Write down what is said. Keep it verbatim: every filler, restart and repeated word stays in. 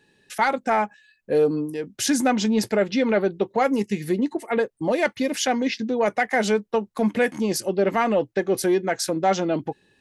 Czwarta, przyznam, że nie sprawdziłem nawet dokładnie tych wyników, ale moja pierwsza myśl była taka, że to kompletnie jest oderwane od tego, co jednak sondaże nam pokazują.